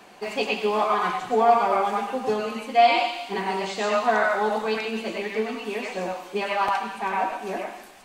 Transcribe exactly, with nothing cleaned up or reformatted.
We'll take a door on a tour of our wonderful building today, and I'm going to show her all the great things that you're doing here, so we have a lot to be proud of here.